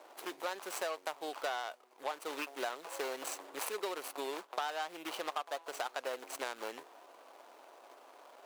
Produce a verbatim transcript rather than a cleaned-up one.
We plan to sell Tahuka once a week lang since we still go to school para hindi siya makapekto sa academics namin.